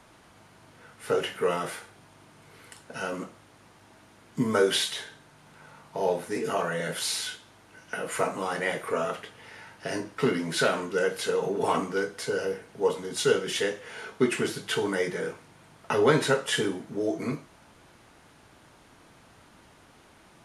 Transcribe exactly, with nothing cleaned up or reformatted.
photograph um, most of the R A F's uh, frontline aircraft, including some that, uh, or one that uh, wasn't in service yet, which was the Tornado. I went up to Warton